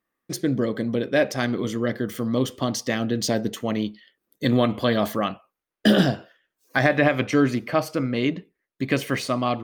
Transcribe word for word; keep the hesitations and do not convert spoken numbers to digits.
It's been broken, but at that time it was a record for most punts downed inside the twenty in one playoff run. I had to have a jersey custom made because for some odd